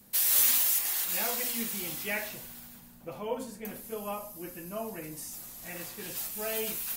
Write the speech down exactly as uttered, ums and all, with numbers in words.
Now we're going to use the injection. The hose is going to fill up with the no rinse, and it's going to spray